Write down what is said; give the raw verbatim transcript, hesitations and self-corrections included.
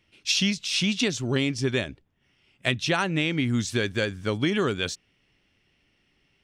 She's, she just reins it in. And John Namey, who's the, the, the leader of this,